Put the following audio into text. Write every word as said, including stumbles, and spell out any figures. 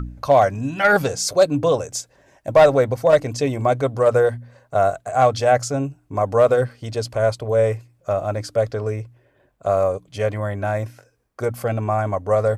car, nervous, sweating bullets. And by the way, before I continue, my good brother, uh, Al Jackson, my brother, he just passed away uh, unexpectedly, uh, January ninth. Good friend of mine, my brother.